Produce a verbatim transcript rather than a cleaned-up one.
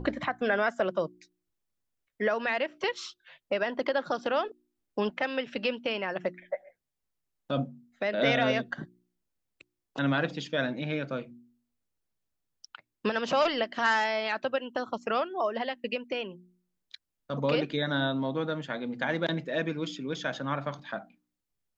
ممكن تتحط من انواع السلطات. لو معرفتش يبقى انت كده الخسران، ونكمل في جيم تاني على فكرة. طب فانت ايه آه رأيك؟ انا ما عرفتش فعلا ايه هي. طيب ما انا مش هقول لك، هيعتبر انت الخسران واقولها لك في جيم تاني. طب بقول اوكي لك ايه، انا الموضوع ده مش عاجبني، تعالي بقى نتقابل وش لوش عشان اعرف اخد حقي.